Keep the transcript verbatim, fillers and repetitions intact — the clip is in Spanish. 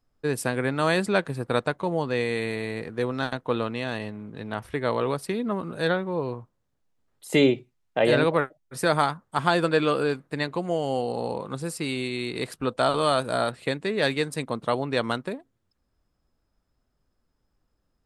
De sangre no es la que se trata como de, de una colonia en, en África o algo así, no, era algo, Sí, ahí era anda. algo parecido, ajá, ajá, y donde lo eh, tenían como, no sé si explotado a, a gente y alguien se encontraba un diamante.